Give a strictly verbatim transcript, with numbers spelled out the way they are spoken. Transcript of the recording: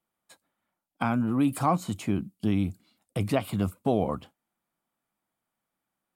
and reconstitute the executive board.